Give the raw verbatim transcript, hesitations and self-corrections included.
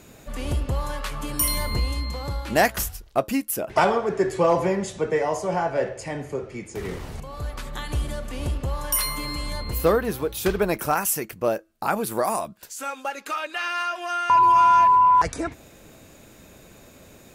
Next, a pizza. I went with the twelve inch, but they also have a ten foot pizza here. Third is what should have been a classic, but I was robbed. Somebody call nine one one. I can't.